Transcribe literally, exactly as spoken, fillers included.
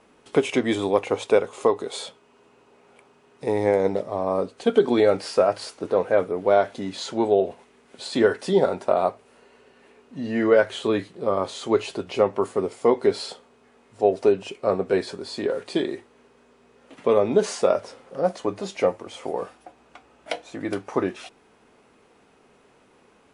Picture tube uses electrostatic focus. And uh, typically on sets that don't have the wacky swivel C R T on top, you actually uh, switch the jumper for the focus voltage on the base of the C R T. But on this set, that's what this jumper's for. So you either put it